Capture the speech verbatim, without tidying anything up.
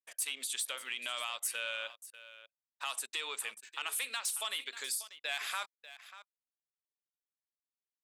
teams just don't really know how to how to deal with him. And I think that's funny because there have